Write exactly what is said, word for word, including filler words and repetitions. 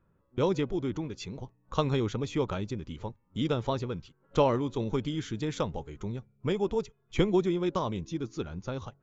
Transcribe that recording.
了解部队中的情况，看看有什么需要改进的地方。一旦发现问题，赵尔如总会第一时间上报给中央。没过多久，全国就因为大面积的自然灾害